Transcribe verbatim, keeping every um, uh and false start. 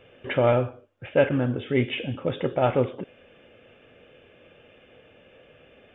After a trial, a settlement was reached and Custer battled the